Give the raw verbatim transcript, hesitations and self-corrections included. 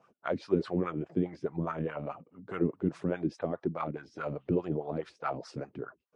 Actually, that's one of the things that my uh, good good friend has talked about is uh, building a lifestyle center.